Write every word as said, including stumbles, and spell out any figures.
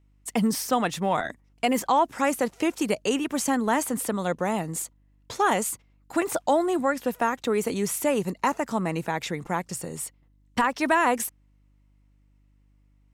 and so much more. And is all priced at fifty to eighty percent less than similar brands. Plus, Quince only works with factories that use safe and ethical manufacturing practices. Pack your bags